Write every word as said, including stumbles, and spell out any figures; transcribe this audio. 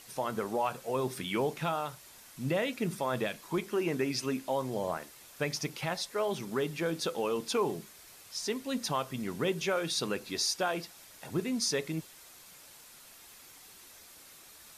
Find the right oil for your car? Now you can find out quickly and easily online thanks to Castrol's Rego to Oil tool. Simply type in your Rego, select your state, and within seconds